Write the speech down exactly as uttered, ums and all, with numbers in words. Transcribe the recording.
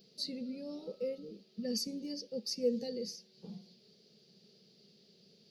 Sirvió en las Indias Occidentales.